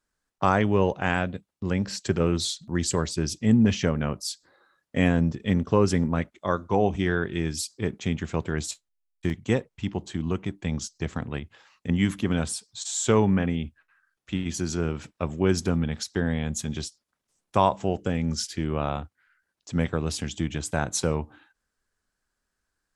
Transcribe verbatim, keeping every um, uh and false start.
I will add links to those resources in the show notes. And in closing, Mike, our goal here is at Change Your Filter is to get people to look at things differently. And you've given us so many pieces of, of wisdom and experience and just thoughtful things to, uh, to make our listeners do just that. So